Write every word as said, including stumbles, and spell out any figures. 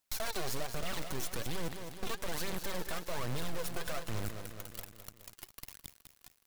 Sales lateral posterior representen cap element d'espectacle.